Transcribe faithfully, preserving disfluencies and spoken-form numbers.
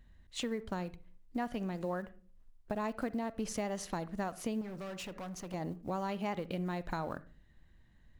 She replied, "Nothing, my lord. But I could not be satisfied without seeing your lordship once again, while I had it in my power."